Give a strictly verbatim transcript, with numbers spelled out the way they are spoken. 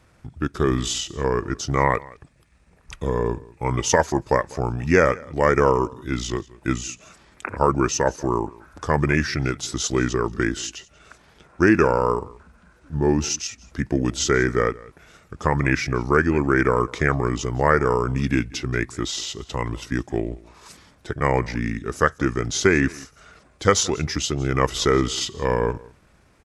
because uh, it's not uh, on the software platform yet. LiDAR is a, is a hardware-software combination. It's this laser-based radar. Most people would say that a combination of regular radar, cameras, and LiDAR are needed to make this autonomous vehicle technology effective and safe. Tesla, interestingly enough, says uh,